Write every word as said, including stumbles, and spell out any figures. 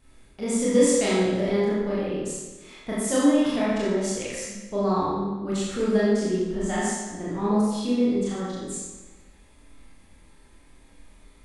It is to this family of the Anthropoides that so many characteristics belong, which prove them to be possessed of an almost human intelligence.